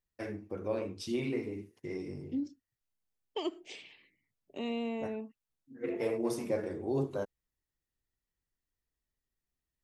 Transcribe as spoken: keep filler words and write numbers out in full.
en- perdón, en Chile? ¿Qué, Eh, qué música te gusta?